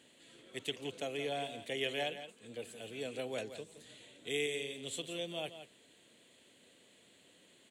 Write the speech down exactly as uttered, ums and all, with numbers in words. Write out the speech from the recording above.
Este club está arriba en Calle Real, en, arriba en Rehue Alto. Eh, nosotros hemos